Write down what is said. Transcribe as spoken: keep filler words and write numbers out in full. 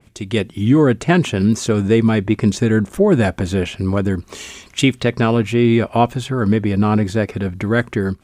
to get your attention so they might be considered for that position, whether chief technology officer or maybe a non-executive director.